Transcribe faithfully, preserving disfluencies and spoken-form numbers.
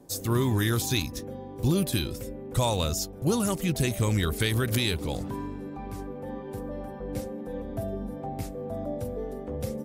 through rear seat, Bluetooth. Call us, we'll help you take home your favorite vehicle.